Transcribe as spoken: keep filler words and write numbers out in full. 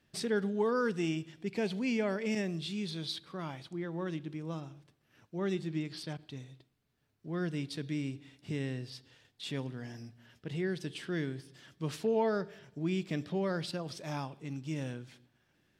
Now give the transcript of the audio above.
considered worthy because we are in Jesus Christ. We are worthy to be loved, worthy to be accepted, worthy to be His children. But here's the truth. Before we can pour ourselves out and give,